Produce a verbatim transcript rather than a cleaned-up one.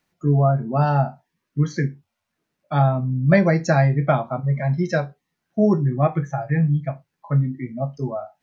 กลัวหรือว่ารู้สึกไม่ไว้ใจหรือเปล่าครับในการที่จะพูดหรือว่าปรึกษาเรื่องนี้กับคนอื่นๆรอบตัว